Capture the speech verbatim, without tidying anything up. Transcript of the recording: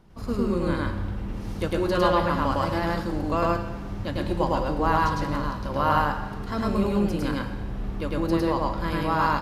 คือมึงอ่ะเดี๋ยวกูจะลองไปถามบอสให้ได้คือกูก็อย่างที่กูบอกไปกูว่าใช่ไหมล่ะแต่ว่าถ้ามึงยุ่งจริงอ่ะเดี๋ยวกูจะบอกให้ว่า